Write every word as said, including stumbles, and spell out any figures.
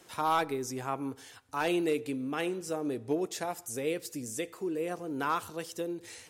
Tage. Sie haben eine gemeinsame Botschaft. Selbst die säkulären Nachrichten